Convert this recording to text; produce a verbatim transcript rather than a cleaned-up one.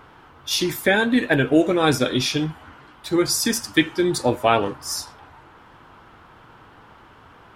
She founded an organization to assist victims of violence.